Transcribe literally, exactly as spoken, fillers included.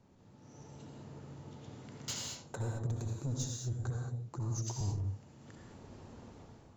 как прикрепить жк к крючку